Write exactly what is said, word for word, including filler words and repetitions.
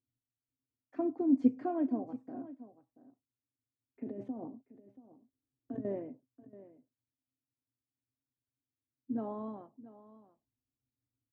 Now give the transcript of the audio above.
칸쿤 직항을 타고 갔어요. 그래서 네. 나